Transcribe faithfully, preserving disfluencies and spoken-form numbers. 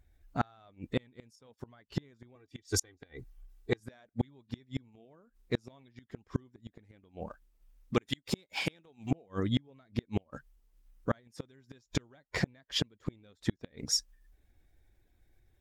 Um, and, and so for my kids, we want to teach the same thing, is that we will give you more as long as you can prove that you can handle more. But if you can't handle more, you will not get more, right? And so there's this direct connection between those two things.